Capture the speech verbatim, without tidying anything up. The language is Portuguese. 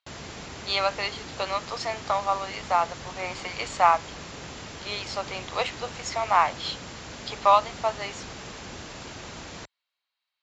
E eu acredito que eu não estou sendo tão valorizada, porque se ele sabe que só tem duas profissionais que podem fazer isso